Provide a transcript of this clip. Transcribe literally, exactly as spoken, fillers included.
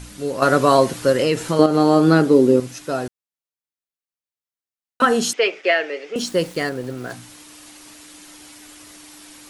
Bu araba aldıkları, ev falan alanlar da oluyormuş galiba. Ama hiç denk gelmedim. Hiç denk gelmedim ben.